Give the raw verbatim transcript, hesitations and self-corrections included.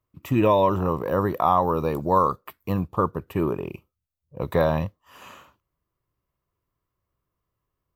two dollars of every hour they work in perpetuity. Okay?